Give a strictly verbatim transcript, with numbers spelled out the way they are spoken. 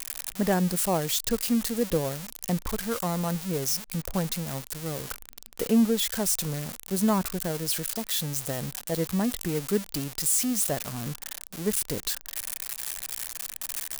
Madame Defarge took him to the door, and put her arm on his in pointing out the road. The English customer was not without his reflections then that it might be a good deed to seize that arm, lift it,